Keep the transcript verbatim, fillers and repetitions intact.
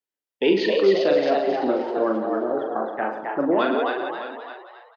basically setting up this note for our podcast. Number one,